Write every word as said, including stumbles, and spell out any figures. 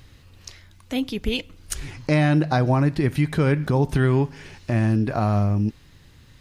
Thank you, Pete. And I wanted to, if you could, go through and um,